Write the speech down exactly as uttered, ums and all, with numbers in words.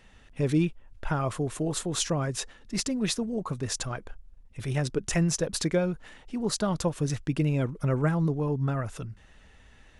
Heavy, powerful, forceful strides distinguish the walk of this type. If he has but ten steps to go, he will start off as if beginning a, an around-the-world marathon.